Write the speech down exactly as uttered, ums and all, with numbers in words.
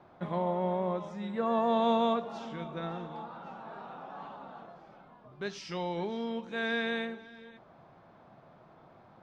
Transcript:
ها زیاد شدن به شوق